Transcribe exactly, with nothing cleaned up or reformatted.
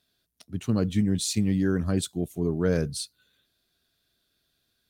between my junior and senior year in high school for the Reds.